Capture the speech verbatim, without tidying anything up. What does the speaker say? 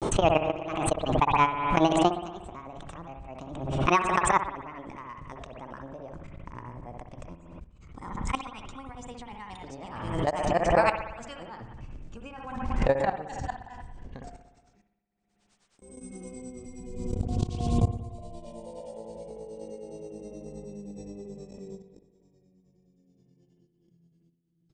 Theater, things like that. When they sing things, uh, they can tell they're very talented. And it also helps us when we run, uh, allocate them on video, uh, the, the pictures. Well, I can, like, can we run a stage right now? Yeah, let's, let's go. Let's do it. Can we have one more?